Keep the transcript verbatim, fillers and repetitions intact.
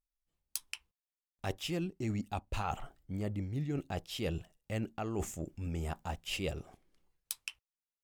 Achiel ewi apar nyadi milion achiel en alufu mia achiel.